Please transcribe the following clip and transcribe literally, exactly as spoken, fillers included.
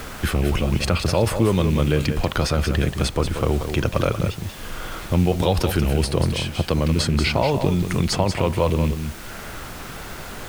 Spotify hochladen. Ich dachte das auch früher, man, man lädt die Podcasts einfach direkt bei Spotify hoch, geht aber leider nicht. Man braucht dafür einen Hoster und ich habe da mal ein bisschen geschaut und, und Soundcloud war dann